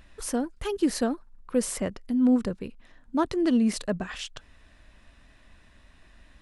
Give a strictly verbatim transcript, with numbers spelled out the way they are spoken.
Sir, thank you, sir, Chris said and moved away, not in the least abashed.